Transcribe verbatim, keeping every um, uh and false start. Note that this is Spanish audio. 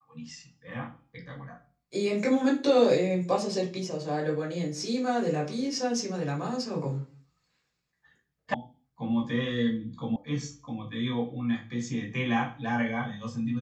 Buenísimo, era espectacular. ¿Y en qué momento eh, pasa a ser pizza? O sea, ¿lo ponía encima de la pizza, encima de la masa o cómo? Como, te, como es, como te digo, una especie de tela larga de dos centímetros